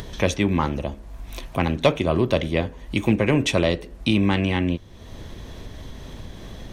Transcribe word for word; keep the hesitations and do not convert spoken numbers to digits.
que es diu mandra. Quan em toqui la loteria, hi compraré un xalet i me n'hi aniré.